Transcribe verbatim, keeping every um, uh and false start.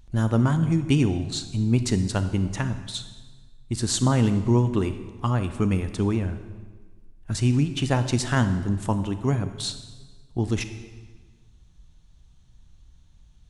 Now the man who deals in mittens and in tabs is a smiling broadly, eye from ear to ear, as he reaches out his hand and fondly grabs all the sh